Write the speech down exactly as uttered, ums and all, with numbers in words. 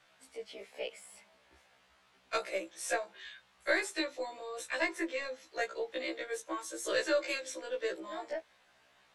stitch your face. Okay, so first and foremost, I like to give like open-ended responses, so is it okay if it's a little bit long?